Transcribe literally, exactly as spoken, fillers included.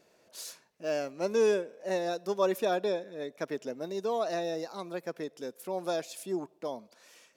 Men nu, då var det fjärde kapitlet. Men idag är jag i andra kapitlet från vers fjorton